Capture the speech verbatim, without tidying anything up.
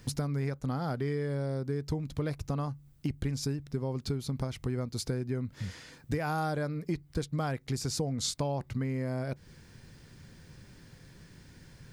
omständigheterna är. Det är, det är tomt på läktarna. I princip, det var väl tusen pers på Juventus Stadium. Mm. Det är en ytterst märklig säsongstart med ett